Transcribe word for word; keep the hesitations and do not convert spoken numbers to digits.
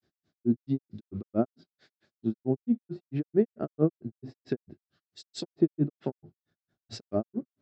Le dîne de Babas, nous avons dit que si jamais un homme décède sans hériter d'enfant à sa femme,